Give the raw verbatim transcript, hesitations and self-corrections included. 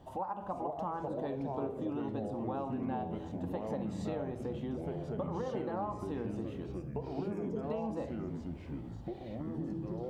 flat a couple of times, occasionally put a few little bits of weld in there to fix any serious issues, but really there aren't serious issues. Dings it.